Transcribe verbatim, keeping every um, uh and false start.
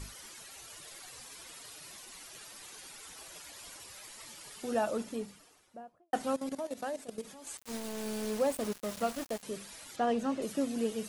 Oula, ok. Bah après, il y a plein d'endroits, mais pareil, ça dépend si... Ouais, ça dépend plein de trucs parce que, par exemple, est-ce que vous voulez rester